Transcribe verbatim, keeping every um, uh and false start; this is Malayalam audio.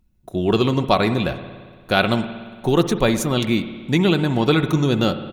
കൂടുതലൊന്നും പറയുന്നില്ല, കാരണം കുറച്ച് പൈസ നൽകി നിങ്ങൾ എന്നെ മുതലെടുക്കുന്നുവെന്ന്